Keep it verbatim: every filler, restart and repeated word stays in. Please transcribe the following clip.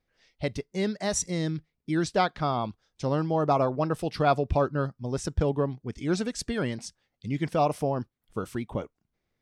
Head to M S M ears dot com to learn more about our wonderful travel partner, Melissa Pilgrim, with years of experience, and you can fill out a form for a free quote.